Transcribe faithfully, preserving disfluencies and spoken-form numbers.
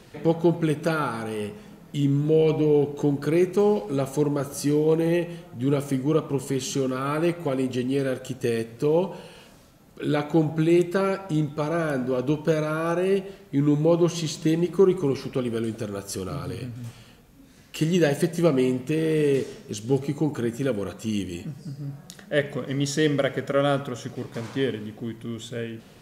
Può completare in modo concreto la formazione di una figura professionale quale ingegnere architetto, la completa imparando ad operare in un modo sistemico riconosciuto a livello internazionale, mm-hmm. che gli dà effettivamente sbocchi concreti lavorativi. Mm-hmm. Ecco, e mi sembra che tra l'altro Sicurcantieri, di cui tu sei